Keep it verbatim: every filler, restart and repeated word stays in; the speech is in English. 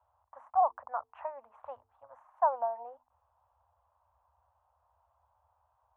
The stork could not truly sleep, he was so lonely.